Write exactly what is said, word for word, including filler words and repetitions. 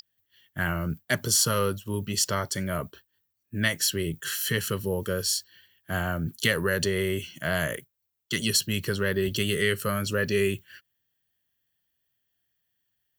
Um, episodes will be starting up next week, fifth of August. Um, get ready, uh, get your speakers ready, get your earphones ready.